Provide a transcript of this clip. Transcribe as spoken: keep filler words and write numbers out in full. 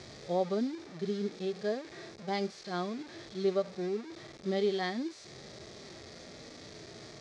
Auburn, Greenacre, Bankstown, Liverpool, Merrylands,